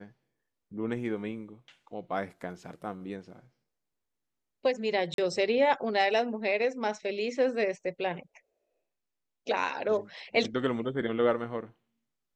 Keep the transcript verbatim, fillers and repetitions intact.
lunes y domingo, como para descansar también, ¿sabes? Pues mira, yo sería una de las mujeres más felices de este planeta. Claro, Sí. Yo el siento que el mundo sería un lugar mejor.